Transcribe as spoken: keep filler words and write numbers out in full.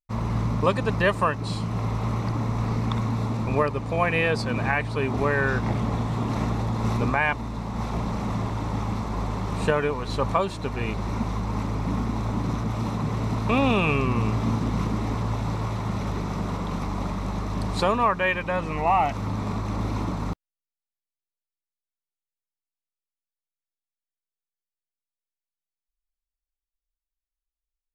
Look at the difference from where the point is and actually where the map showed it was supposed to be. Hmm. Sonar data doesn't lie.